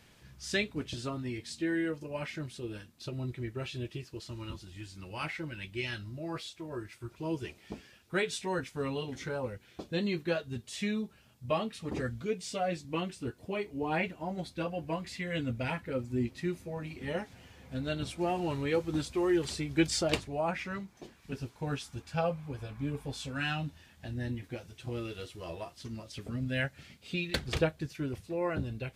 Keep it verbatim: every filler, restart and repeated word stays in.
Sink, which is on the exterior of the washroom so that someone can be brushing their teeth while someone else is using the washroom. And again, more storage for clothing. Great storage for a little trailer. Then you've got the two bunks, which are good sized bunks. They're quite wide, almost double bunks here in the back of the two forty Air. And then as well, when we open this door, you'll see good sized washroom with, of course, the tub with a beautiful surround. And then you've got the toilet as well. Lots and lots of room there. Heat is ducted through the floor and then ducted